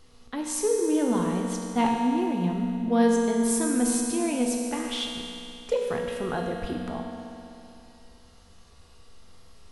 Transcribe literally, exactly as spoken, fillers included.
I soon realized that Miriam was in some mysterious fashion different from other people.